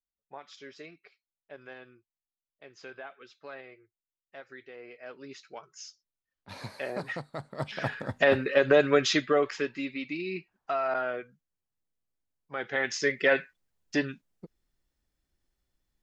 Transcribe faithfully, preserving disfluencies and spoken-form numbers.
Monsters, Incorporated. And then, and so that was playing every day at least once. And, and, and then when she broke the D V D, uh, my parents didn't get, didn't,